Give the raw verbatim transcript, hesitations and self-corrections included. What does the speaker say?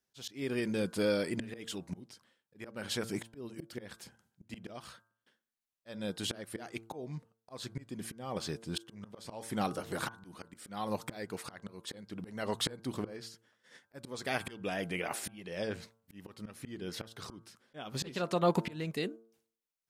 Dus eerder in, het, uh, in de reeks ontmoet. Die had mij gezegd, ik speelde Utrecht die dag. En uh, toen zei ik van ja, ik kom als ik niet in de finale zit. Dus toen was de halve finale. Dacht ik, wat ga ik doen? Ga ik die finale nog kijken of ga ik naar Roxanne toe? Toen ben ik naar Roxanne toe geweest. En toen was ik eigenlijk heel blij. Ik denk, nou vierde hè. Wie wordt er nou vierde? Dat is hartstikke goed. Ja, maar zet je dat dan ook op je LinkedIn?